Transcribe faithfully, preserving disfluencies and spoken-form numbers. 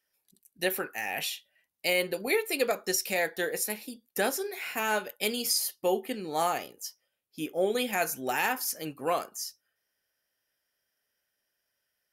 different Ash. And the weird thing about this character is that he doesn't have any spoken lines. He only has laughs and grunts.